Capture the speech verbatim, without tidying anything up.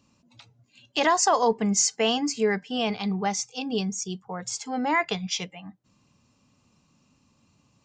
It also opened Spain's European and West Indian seaports to American shipping.